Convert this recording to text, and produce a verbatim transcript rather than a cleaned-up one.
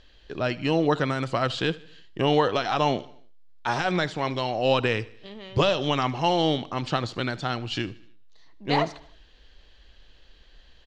Like, you don't work a nine to five shift. You don't work, like, I don't, I have nights where I'm gone all day. Mm-hmm. But when I'm home, I'm trying to spend that time with you. you That's know?